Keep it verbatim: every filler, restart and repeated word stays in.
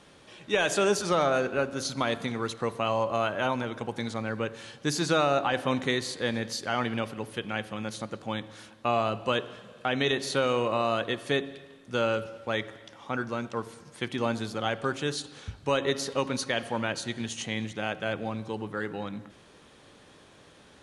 Yeah, so this is a this is my Thingiverse profile. Uh, I only have a couple things on there, but this is a iPhone case, and it's I don't even know if it'll fit an iPhone. That's not the point. Uh, but I made it so uh, it fit the like one hundred lens or fifty lenses that I purchased, but it's OpenSCAD format, so you can just change that that one global variable and